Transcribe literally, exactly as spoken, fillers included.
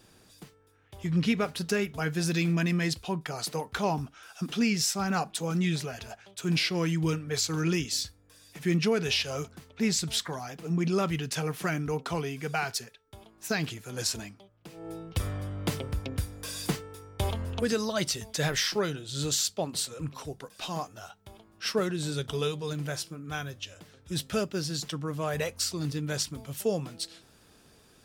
You can keep up to date by visiting money maze podcast dot com, and please sign up to our newsletter to ensure you won't miss a release. If you enjoy the show, please subscribe, and we'd love you to tell a friend or colleague about it. Thank you for listening. We're delighted to have Schroders as a sponsor and corporate partner. Schroders is a global investment manager whose purpose is to provide excellent investment performance